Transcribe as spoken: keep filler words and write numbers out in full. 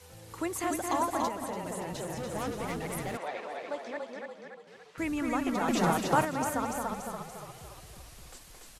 Quince has Quince all the jet-setting essentials you want for your next getaway. Like your, like your, premium luggage options, buttery soft, soft, soft.